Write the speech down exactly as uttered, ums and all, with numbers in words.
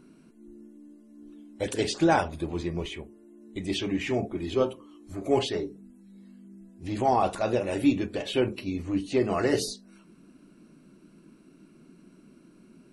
Être esclave de vos émotions et des solutions que les autres vous conseillent. Vivant à travers la vie de personnes qui vous tiennent en laisse